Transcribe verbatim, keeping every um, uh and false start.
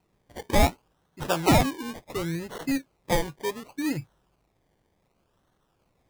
إذا ما نقيس كوميونيتي أو تاريخي